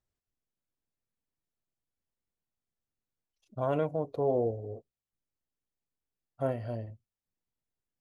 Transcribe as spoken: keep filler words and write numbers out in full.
なるほど。はいはい。